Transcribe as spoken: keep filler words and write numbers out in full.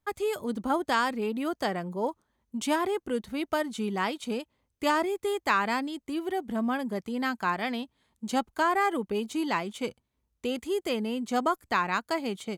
તેમાંથી ઉદ્ભવતા રેડિયો તરંગો જ્યારે પૃથ્વી પર ઝીલાય છે ત્યારે તે તારાની તીવ્ર ભ્રમણગતિના કારણે ઝબકારા રૂપે ઝીલાય છે તેથી તેને ઝબકતારા કહે છે.